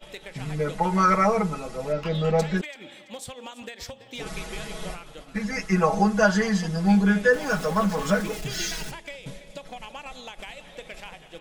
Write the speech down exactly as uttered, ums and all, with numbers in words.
Me pongo a grabarme lo que voy a hacer durante... Sí, sí, y lo junta así, sin ningún criterio, a tomar por saco.